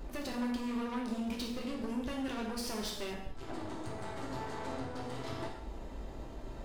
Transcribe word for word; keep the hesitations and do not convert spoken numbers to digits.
жагына кийип алган кийим-кечектерге буюм тайындырга көз салышты.